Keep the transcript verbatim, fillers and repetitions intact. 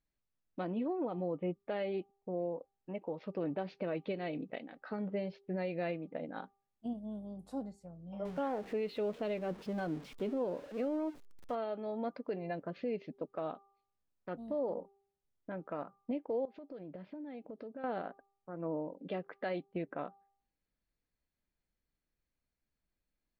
まあ日本はもう絶対、こう、猫を外に出してはいけないみたいな、完全室内外みたいなうんうんうん、そうですよね。のが推奨されがちなんですけど、ヨーロッパの、まあ特になんかスイスとかだうんうん。と、なんか猫を外に出さないことが、あの、虐待っていうか、